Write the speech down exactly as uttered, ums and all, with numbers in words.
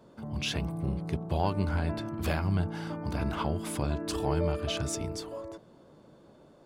und schenken Geborgenheit, Wärme und einen Hauch voll träumerischer Sehnsucht.